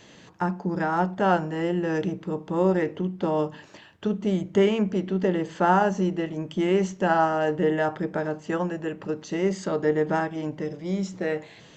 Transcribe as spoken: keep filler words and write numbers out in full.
accurata nel riproporre tutto, tutti i tempi, tutte le fasi dell'inchiesta, della preparazione del processo, delle varie interviste.